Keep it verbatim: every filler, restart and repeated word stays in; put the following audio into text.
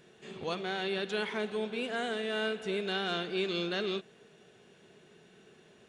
وما يجحد بآياتنا إلا